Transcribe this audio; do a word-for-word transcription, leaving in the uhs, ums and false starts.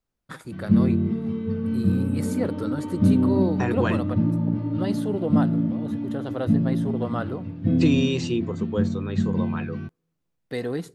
mágica, ¿no? Y, y es cierto, ¿no? Este chico, Tal creo, bueno, cual. para- no hay zurdo malo, ¿no? ¿Has escuchado esa frase? No hay zurdo malo. Sí, sí, por supuesto, no hay zurdo malo. Pero este